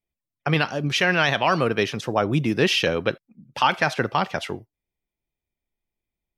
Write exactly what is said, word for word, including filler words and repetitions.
I mean, Sharon and I have our motivations for why we do this show, but podcaster to podcaster,